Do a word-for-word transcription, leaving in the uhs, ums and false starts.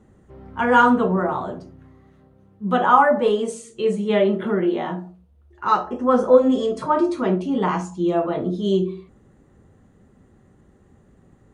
around the world. But our base is here in Korea. Uh, it was only in twenty twenty, last year, when he